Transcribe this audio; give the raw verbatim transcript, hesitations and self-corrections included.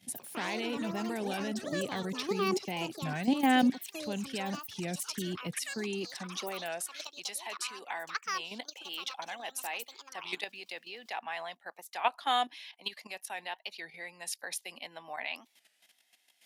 Friday, November eleventh, we are retreating today, nine a.m. to one p.m. P S T. It's free. Come join us. You just head to our main page on our website, w w w dot my aligned purpose dot com, and you can get signed up if you're hearing this first thing in the morning.